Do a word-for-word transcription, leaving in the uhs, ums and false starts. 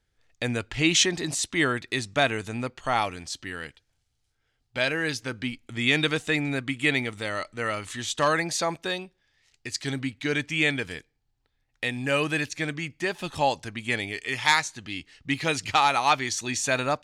And the patient in spirit is better than the proud in spirit. Better is the be- the end of a thing than the beginning of there- thereof. If you're starting something, it's going to be good at the end of it. And know that it's going to be difficult at the beginning. It, it has to be, because God obviously set it up